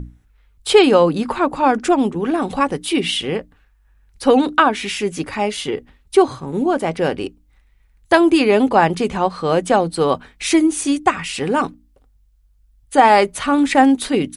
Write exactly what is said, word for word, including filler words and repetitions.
却有一块块状如浪花的巨石，从二十世纪开始就横卧在这里。当地人管这条河叫做深溪大石浪。在苍山翠